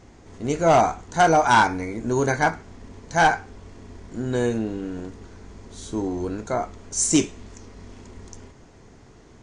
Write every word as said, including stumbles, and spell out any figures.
ทีนี้ก็ถ้าเราอ่านอย่างดูนะครับถ้าหนึ่ง ศูนย์ก็สิบ